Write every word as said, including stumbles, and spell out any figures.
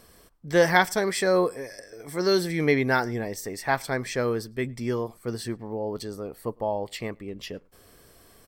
The halftime show, for those of you maybe not in the United States, halftime show is a big deal for the Super Bowl, which is the football championship.